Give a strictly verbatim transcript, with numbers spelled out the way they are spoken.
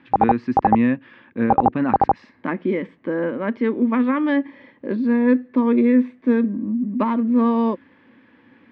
w systemie Open Access. Tak jest. Znaczy, uważamy, że to jest bardzo